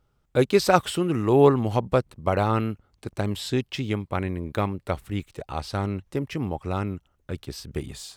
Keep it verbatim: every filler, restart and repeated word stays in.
أکِس اکھ سُنٛد لول محبت بڑان تہٕ تَمہِ سۭتۍ چھِ یِم پَنٕنۍ غم تفریٖق تہِ آسان تِم چھِ مۄکلان أکِس بیٚیِس۔